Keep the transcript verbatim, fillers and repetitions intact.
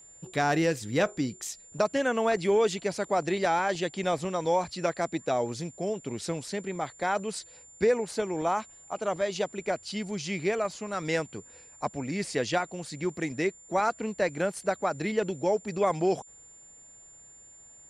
Bancárias via Pix. Datena, não é de hoje que essa quadrilha age aqui na zona norte da capital. Os encontros são sempre marcados pelo celular através de aplicativos de relacionamento. A polícia já conseguiu prender quatro integrantes da quadrilha do golpe do amor.